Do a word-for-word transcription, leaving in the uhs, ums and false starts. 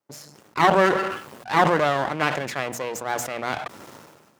Albert, Alberto, I'm not going to try and say his last name. I,